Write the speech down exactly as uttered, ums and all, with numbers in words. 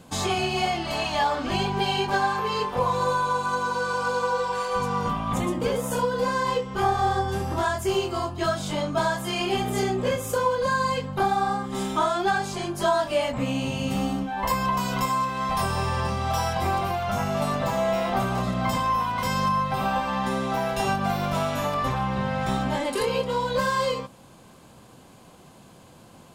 是夜里要离你把迷光 真的手来吧把这个表现把这真的手来吧好了先抓给比 Hãy subscribe cho kênh Ghiền Mì Gõ để không bỏ lỡ